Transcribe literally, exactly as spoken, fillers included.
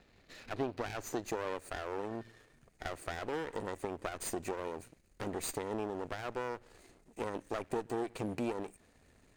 I think that's the joy of following our Father, and I think that's the joy of understanding in the Bible, and like that there can be an